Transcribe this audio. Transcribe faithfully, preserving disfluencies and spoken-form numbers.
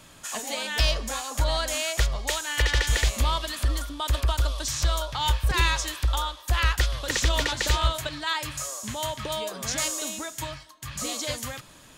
I said, hey, what, what it? What I? Marvelous in this motherfucker for sure. All top, all top, for sure. My dog for life. Mobile, Jack the Ripper, D J Ripper.